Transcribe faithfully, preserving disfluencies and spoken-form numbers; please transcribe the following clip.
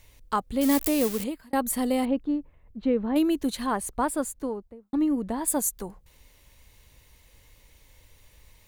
आपले नाते एवढे खराब झाले आहे की जेव्हाही मी तुझ्या आसपास असतो तेव्हा मी उदास असतो.